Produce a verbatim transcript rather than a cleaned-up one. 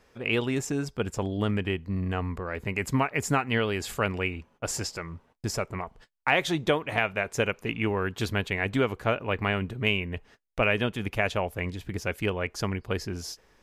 aliases, but it's a limited number. I think it's it's not nearly as friendly a system to set them up. I actually don't have that setup that you were just mentioning. I do have a like my own domain, but I don't do the catch-all thing just because I feel like so many places